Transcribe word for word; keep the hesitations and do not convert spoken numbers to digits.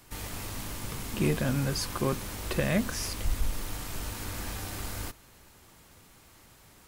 get underscore text